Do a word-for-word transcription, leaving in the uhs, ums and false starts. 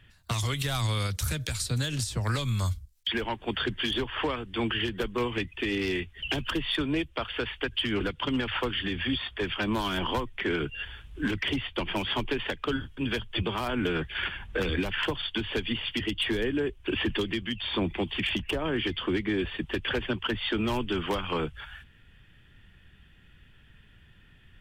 Un regard euh, très personnel sur l'homme. Je l'ai rencontré plusieurs fois, donc j'ai d'abord été impressionné par sa stature. La première fois que je l'ai vu, c'était vraiment un roc, euh, le Christ. Enfin, on sentait sa colonne vertébrale, euh, la force de sa vie spirituelle. C'était au début de son pontificat et j'ai trouvé que c'était très impressionnant de voir... Euh,